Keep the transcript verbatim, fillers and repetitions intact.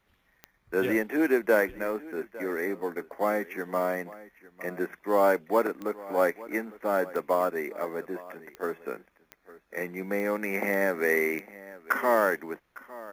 Does yeah. the intuitive diagnosis, you're able to quiet your mind and describe what it looks like inside the body of a distant person. And you may only have a card with